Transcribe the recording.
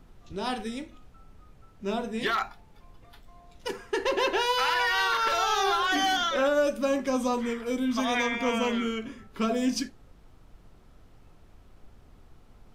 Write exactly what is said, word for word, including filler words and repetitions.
Neredeyim? Neredeyim? Ya. Evet ben kazandım. Örümcek adam kazandı. Kaleye çık.